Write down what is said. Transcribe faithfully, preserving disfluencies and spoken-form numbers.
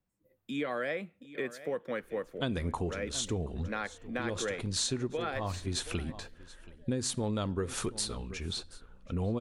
E R A, it's four point four four. And then caught right? in a storm, not, not he lost great. a considerable but, part of his fleet, no small number of foot soldiers, and almost